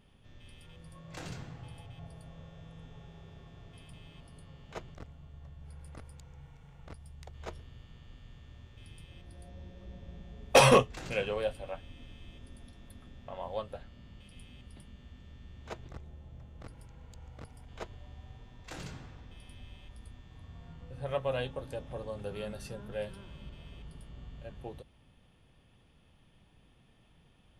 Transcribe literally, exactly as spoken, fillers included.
Mira, yo voy a cerrar. Vamos, aguanta. Voy a cerrar por ahí porque es por donde viene siempre el puto.